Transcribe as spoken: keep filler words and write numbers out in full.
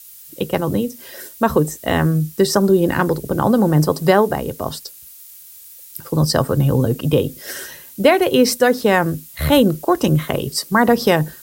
Ik ken dat niet. Maar goed, um, dus dan doe je een aanbod op een ander moment wat wel bij je past. Ik vond dat zelf een heel leuk idee. Derde is dat je geen korting geeft, maar dat je